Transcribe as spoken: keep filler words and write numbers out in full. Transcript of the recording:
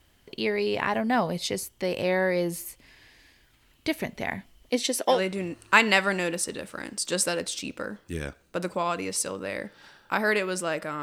Erie, I don't know. It's just the air is different there. It's just old. Really do, I never notice a difference, just that it's cheaper. Yeah. But the quality is still there. I heard it was like um